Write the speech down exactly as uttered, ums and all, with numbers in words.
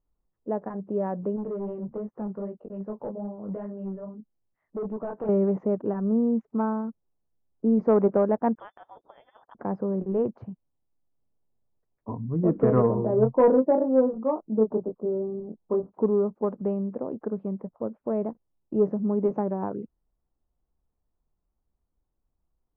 la cantidad de ingredientes, tanto de queso como de almidón de yuca, que debe ser la misma, y sobre todo la cantidad en caso de leche, Oye, porque de lo pero contrario corres el riesgo de que te queden pues crudos por dentro y crujientes por fuera, y eso es muy desagradable.